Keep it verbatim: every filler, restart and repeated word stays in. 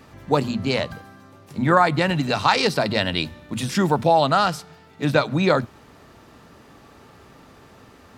what he did. And your identity, the highest identity, which is true for Paul and us, is that we are